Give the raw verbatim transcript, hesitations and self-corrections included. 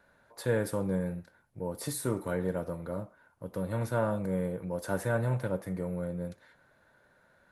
업체에서는 뭐 치수 관리라던가 어떤 형상의 뭐 자세한 형태 같은 경우에는